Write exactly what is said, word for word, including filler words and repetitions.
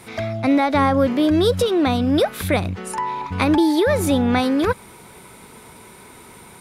and that I would be meeting my new friends and be using my new